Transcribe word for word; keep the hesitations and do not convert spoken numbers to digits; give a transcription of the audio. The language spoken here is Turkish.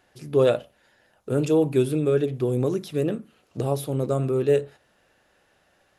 doyar. Önce o gözüm böyle bir doymalı ki benim daha sonradan böyle